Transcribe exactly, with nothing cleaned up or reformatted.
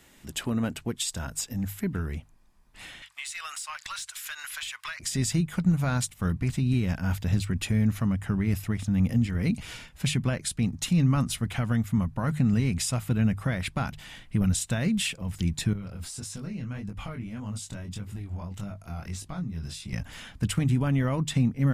the tournament, which starts in February. New Zealand cyclist Finn Fisher-Black says he couldn't have asked for a better year after his return from a career-threatening injury. Fisher-Black spent ten months recovering from a broken leg suffered in a crash, but he won a stage of the Tour of Sicily and made the podium on a stage of the Vuelta a España this year. The twenty-one-year-old Team Emirates